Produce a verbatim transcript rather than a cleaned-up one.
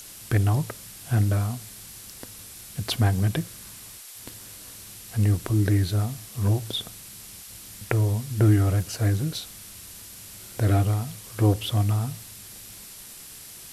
pin out, and uh, it's magnetic, and you pull these uh, ropes to do your exercises. There are uh, ropes on uh,